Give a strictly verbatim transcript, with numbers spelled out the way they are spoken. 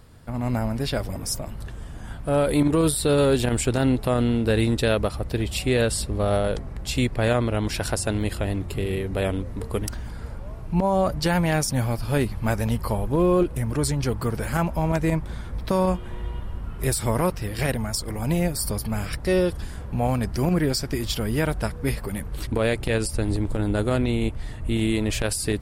نماینده افغانستان. امروز جمع شدنتان در اینجا به خاطر چی است و چی پیام را مشخصا میخواین که بیان بکنید؟ ما جمعی از نهادهای مدنی کابل امروز اینجا گرد هم آمدیم تا اظهارات غیر مسئولانه استاد محقق معاون دوم ریاست اجراییه را تقبیح کنیم. با یکی از تنظیم کنندگانی این نشست